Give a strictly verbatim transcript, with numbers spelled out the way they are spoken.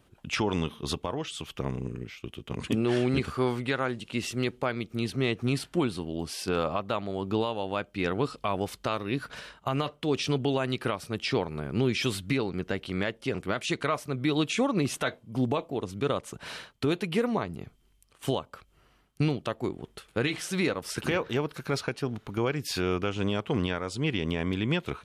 черных запорожцев, там что-то там. Ну, у них в геральдике, если мне память не изменяет, не использовалась Адамова голова, во-первых, а во-вторых, она точно была не красно-черная, ну, еще с белыми такими оттенками. Вообще красно-бело-черный, если так глубоко разбираться, то это Германия, флаг. Ну, такой вот рейхсверовский. Я, я вот как раз хотел бы поговорить даже не о том, не о размере, не о миллиметрах.